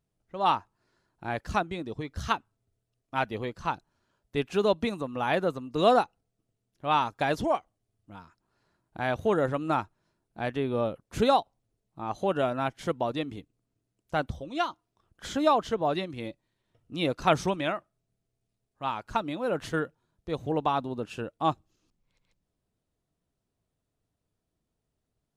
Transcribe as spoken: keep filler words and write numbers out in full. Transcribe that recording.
是吧？哎，看病得会看，啊，得会看，得知道病怎么来的，怎么得的，是吧？改错，是吧？哎，或者什么呢？哎，这个吃药啊，或者呢吃保健品，但同样吃药吃保健品，你也看说明，是吧？看明白了吃，别胡了八嘟的吃啊。